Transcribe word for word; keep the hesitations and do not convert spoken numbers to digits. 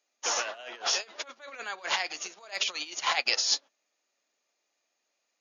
Haggis. People don't know what haggis is. What actually is haggis?